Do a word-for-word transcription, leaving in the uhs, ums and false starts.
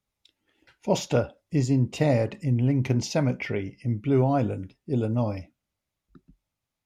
Foster is interred in Lincoln Cemetery in Blue Island, Illinois.